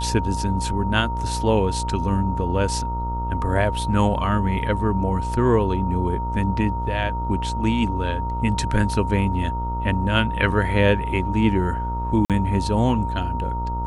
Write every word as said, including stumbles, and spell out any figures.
citizens were not the slowest to learn the lesson, and perhaps no army ever more thoroughly knew it than did that which Lee led into Pennsylvania, and none ever had a leader who in his own conduct